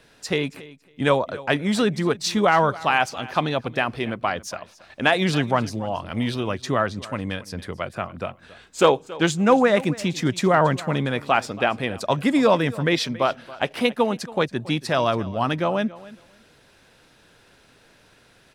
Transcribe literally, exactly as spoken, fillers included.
take, you know, I usually do a two hour class on coming up with down payment by itself. And that usually runs long. I'm usually like two hours and twenty minutes into it by the time I'm done. So there's no way I can teach you a two hour and twenty minute class on down payments. I'll give you all the information, but I can't go into quite the detail I would want to go in.